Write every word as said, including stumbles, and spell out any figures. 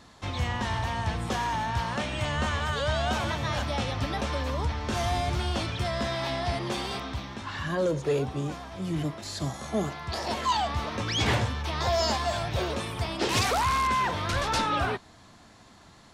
Hello, baby. You look so hot.